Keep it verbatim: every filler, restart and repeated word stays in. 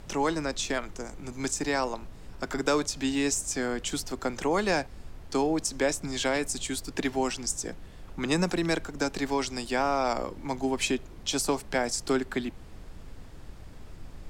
контроля над чем-то, над материалом. А когда у тебя есть чувство контроля, то у тебя снижается чувство тревожности. Мне, например, когда тревожно, я могу вообще часов пять только лепить.